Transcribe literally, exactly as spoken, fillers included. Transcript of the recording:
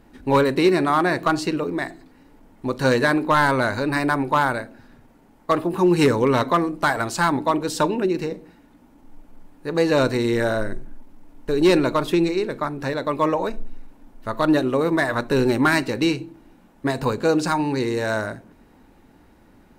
Ngồi lại tí này nó này, con xin lỗi mẹ. Một thời gian qua là hơn hai năm qua rồi, con cũng không hiểu là con tại làm sao mà con cứ sống nó như thế. Thế bây giờ thì uh, tự nhiên là con suy nghĩ là con thấy là con có lỗi, và con nhận lỗi với mẹ. Và từ ngày mai trở đi, mẹ thổi cơm xong thì uh,